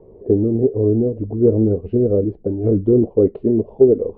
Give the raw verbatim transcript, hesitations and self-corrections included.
est nommé en l'honneur du gouverneur général espagnol Don Joaquim Jovellanos.